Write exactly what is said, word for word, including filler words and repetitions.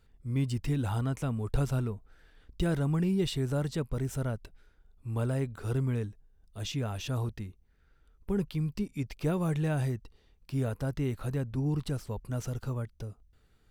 मी जिथे लहानाचा मोठा झालो त्या रमणीय शेजारच्या परिसरात मला एक घर मिळेल अशी आशा होती, पण किंमती इतक्या वाढल्या आहेत की आता ते एखाद्या दूरच्या स्वप्नासारखं वाटतं.